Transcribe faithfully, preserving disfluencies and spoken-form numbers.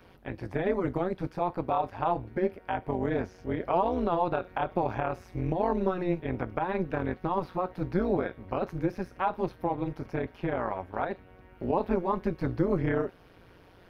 And today we're going to talk about how big Apple is. We all know that Apple has more money in the bank than it knows what to do with, but this is Apple's problem to take care of, right? What we wanted to do here